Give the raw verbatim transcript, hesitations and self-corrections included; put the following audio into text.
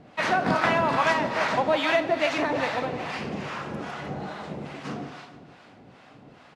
ごめんよ、ごめん。ここ揺れてできないんで、ごめん。